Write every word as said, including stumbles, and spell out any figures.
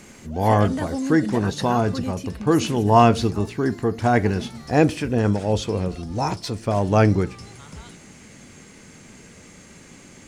Marred by frequent asides about the personal lives of the three protagonists, Amsterdam also has lots of foul language.